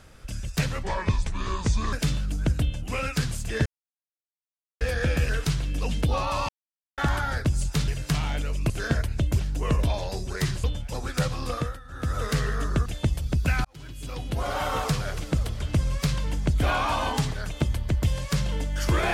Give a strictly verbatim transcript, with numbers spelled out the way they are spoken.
Everybody's busy, running scared. The wise, they find them there. We're always, but we never learn. Now it's a world gone.